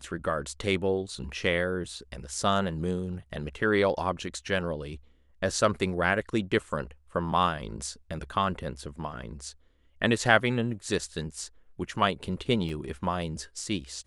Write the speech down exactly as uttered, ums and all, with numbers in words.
regards tables and chairs and the sun and moon and material objects generally as something radically different from minds and the contents of minds, and as having an existence which might continue if minds ceased.